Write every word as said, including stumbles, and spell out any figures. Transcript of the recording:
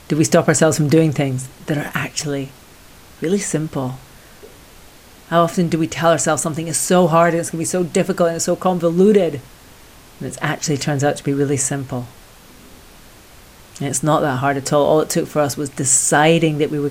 Do we stop ourselves from doing things that are actually really simple? How often do we tell ourselves something is so hard and it's going to be so difficult and it's so convoluted, and it actually turns out to be really simple? And it's not that hard at all. All it took for us was deciding that we were